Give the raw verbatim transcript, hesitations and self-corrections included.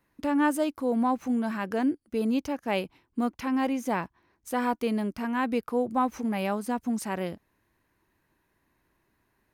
नोंथाङा जायखौ मावफुंनो हागोन बेनि थाखाय मोगथाङारि जा, जाहाथे नोंथाङा बेखौ मावफुंनायाव जाफुंसारो।